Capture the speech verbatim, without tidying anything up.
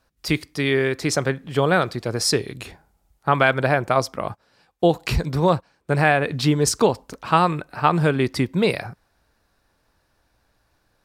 tyckte ju, till exempel John Lennon tyckte att det sög. Han bara, men det här är inte alls bra. Och då, den här Jimmy Scott, han, han höll ju typ med.